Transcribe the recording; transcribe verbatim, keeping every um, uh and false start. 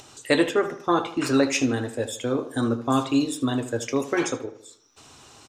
Editor of the party's election manifesto and the party's manifesto of principles.